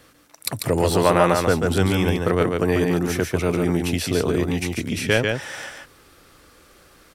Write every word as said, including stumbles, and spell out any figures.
provozovaná na svém území, nejprve úplně jednoduše pořadovými čísly od jedničky výše.